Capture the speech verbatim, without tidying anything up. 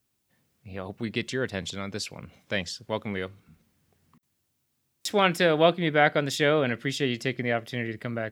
I hope we get your attention on this one. Thanks. Welcome, Leo. Just wanted to welcome you back on the show and appreciate you taking the opportunity to come back.